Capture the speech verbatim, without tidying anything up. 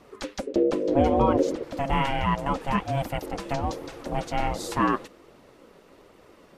We launched today a Nokia E fifty-two, which is uh,